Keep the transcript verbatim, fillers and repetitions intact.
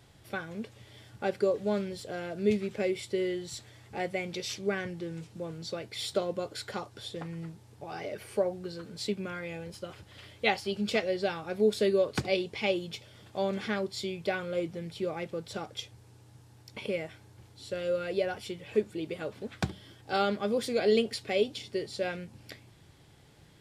found. I've got ones, uh, movie posters, uh, then just random ones like Starbucks cups and uh, frogs and Super Mario and stuff. Yeah, so you can check those out. I've also got a page on how to download them to your iPod Touch here. So uh, yeah, that should hopefully be helpful. Um, I've also got a links page that's um,